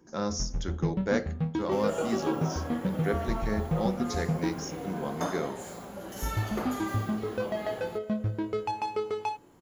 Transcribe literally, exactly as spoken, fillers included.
us to go back to our easels and replicate all the techniques in one go.